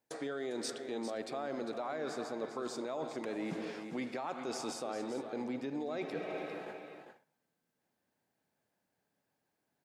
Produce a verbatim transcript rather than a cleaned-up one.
experienced in my time in the diocese on the personnel committee, we got this assignment and we didn't like it.